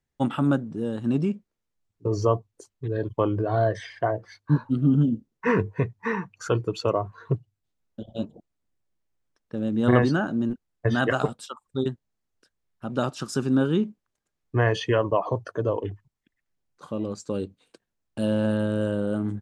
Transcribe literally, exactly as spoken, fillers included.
ومحمد آه، هنيدي. بالظبط زي الفل، عاش عاش. وصلت بسرعة. تمام، يلا ماشي. بينا. من انا ماشي هبدأ ياخد. احط شخصية هبدأ احط شخصية في دماغي. ماشي يلا أحط كده وأقول. خلاص طيب. آه